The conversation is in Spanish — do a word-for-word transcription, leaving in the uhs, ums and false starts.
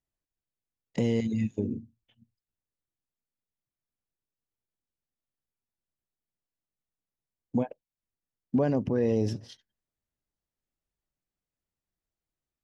Eh, bueno, bueno, pues